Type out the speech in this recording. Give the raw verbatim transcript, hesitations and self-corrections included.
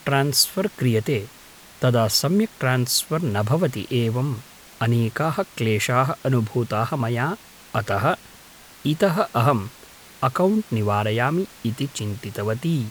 transfer क्रियते तदा सम्यक् ट्रान्स्फर् न भवति एवम् अनेकाः क्लेशाः अनुभूताः मया अतः इतः अहम् अकौण्ट् निवारयामि इति चिन्तितवती